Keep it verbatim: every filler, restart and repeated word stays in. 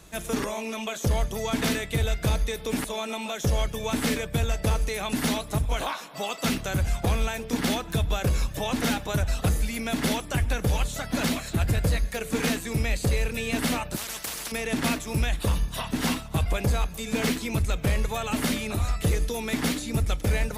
फिर wrong number shot हुआ डरे के लगाते तुम सौ नंबर शॉट हुआ सिरे पे लगाते हम सौ थप्पड़। बहुत अंतर ऑनलाइन तू बहुत गब्बर बहुत रैपर असली में बहुत एक्टर बहुत शक्कर। अच्छा चेक कर फिर रेज्यूमे शेर नहीं है साथ मेरे बाजू में। अब पंजाब दी लड़की मतलब बैंड वाला सीन खेतों में खींची मतलब ट्रेंड